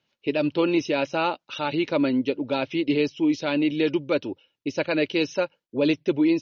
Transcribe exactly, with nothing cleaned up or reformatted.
hidhamtoonni siyaasaa haa hiikaman jedhu gaafii dhiheessuu isaaniillee dubbatu. Isa kana keessa walitti bu'iinsa